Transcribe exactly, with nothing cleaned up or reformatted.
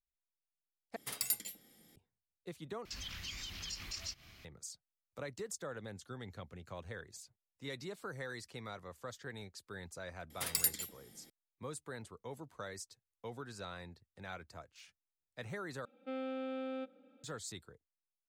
If you don't... famous. But I did start a men's grooming company called Harry's. The idea for Harry's came out of a frustrating experience I had buying razor blades. Most brands were overpriced, over-designed, and out of touch. At Harry's, our, our secret.